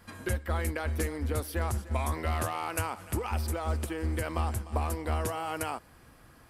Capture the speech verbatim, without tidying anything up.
The kind of thing just ya bangarana, rascal thing them a bangarana.